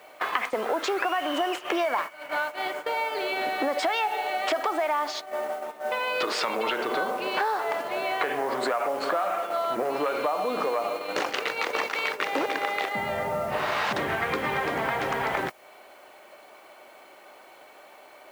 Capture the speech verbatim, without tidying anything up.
A chcem účinkovať v Zem spieva. No čo je? Čo pozeráš? To sa môže toto? Oh. Keď môžu z Japonska, môžu aj z Bambujkova.